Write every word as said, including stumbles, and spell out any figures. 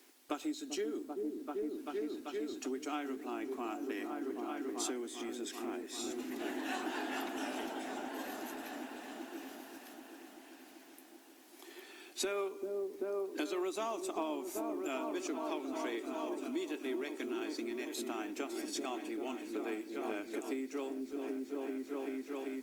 But he's a Jew. To which I replied quietly, so was Jesus Christ. So, as a result of uh, Bishop Coventry immediately recognising in Epstein just the sculptor he wanted for the uh, cathedral,